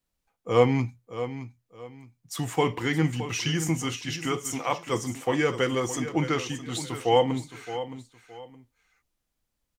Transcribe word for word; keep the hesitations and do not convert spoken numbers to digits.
ähm, ähm, ähm, zu vollbringen. Die beschießen sich, die stürzen ab, da sind Feuerbälle, es sind unterschiedlichste Formen.